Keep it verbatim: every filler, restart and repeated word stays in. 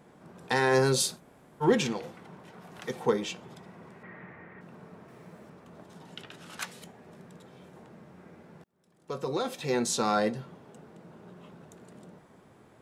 as original equation. But the left-hand side